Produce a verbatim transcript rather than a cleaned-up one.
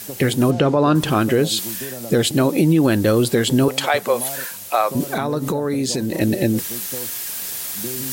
There's no double entendres. There's no innuendos. There's no type of um, allegories and, and, and